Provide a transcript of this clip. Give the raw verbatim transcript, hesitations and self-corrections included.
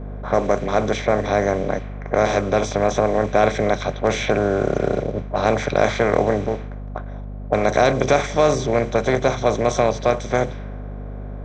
خبط محدش فاهم حاجة، انك رايح الدرس مثلا وانت عارف انك هتخش الامتحان في الاخر اوبن بوك، وانك قاعد بتحفظ وانت تيجي تحفظ مثلا سطر فات